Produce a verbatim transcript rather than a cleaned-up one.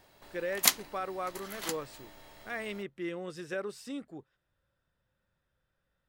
Crédito para o agronegócio. A M P onze zero cinco